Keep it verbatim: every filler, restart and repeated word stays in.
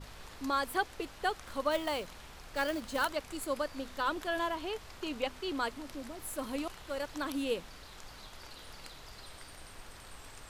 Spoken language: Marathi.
माझं पित्त खवळलंय, कारण ज्या व्यक्तीसोबत मी काम करणार आहे ती व्यक्ती माझ्यासोबत सहयोग करत नाहीये.